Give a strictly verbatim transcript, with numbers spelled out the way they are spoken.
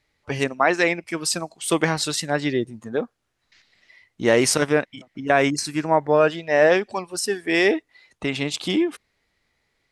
perdendo mais ainda porque você não soube raciocinar direito, entendeu? E aí, só vira- e, e aí isso vira uma bola de neve quando você vê, tem gente que